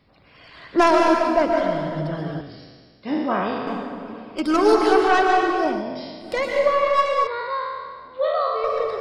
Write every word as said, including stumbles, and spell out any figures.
Now put back down, my darlings. Don't worry. It'll all come right in the end. Don't you worry.